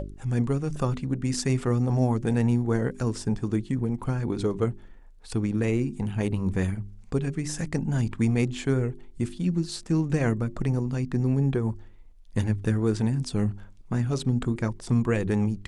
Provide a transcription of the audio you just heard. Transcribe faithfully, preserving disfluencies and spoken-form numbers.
and my brother thought he would be safer on the moor than anywhere else until the hue and cry was over, so we lay in hiding there. But every second night we made sure if he was still there by putting a light in the window, and if there was an answer, my husband took out some bread and meat